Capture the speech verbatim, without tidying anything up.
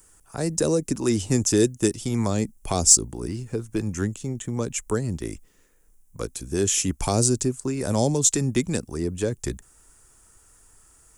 I delicately hinted that he might possibly have been drinking too much brandy, but to this she positively and almost indignantly objected.